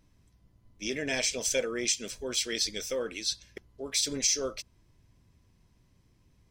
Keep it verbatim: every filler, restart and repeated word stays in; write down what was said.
The International Federation of Horse Racing Authorities works to ensure